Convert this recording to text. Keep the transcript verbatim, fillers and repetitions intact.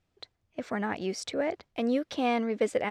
if we're not used to it. And you can revisit